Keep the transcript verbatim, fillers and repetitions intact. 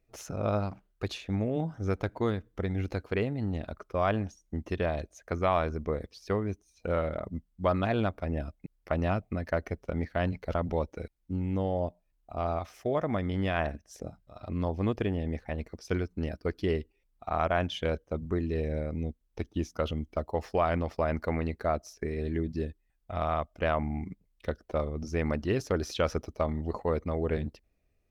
Ц а, почему за такой промежуток времени актуальность не теряется? Казалось бы, все ведь, э, банально понятно. Понятно, как эта механика работает. Но, а, форма меняется, а, но внутренняя механика абсолютно нет. Окей, а раньше это были, ну, такие, скажем так, оффлайн оффлайн коммуникации. Люди, а, прям как-то вот взаимодействовали. Сейчас это там выходит на уровень